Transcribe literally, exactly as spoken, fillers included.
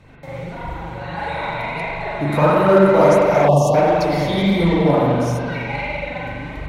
We kindly request our site to heed your warnings.